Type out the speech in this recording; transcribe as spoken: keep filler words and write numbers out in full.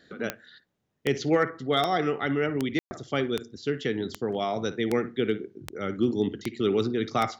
But, uh, it's worked well. I know. I remember we did have to fight with the search engines for a while that they weren't going to, uh, Google in particular wasn't going to classify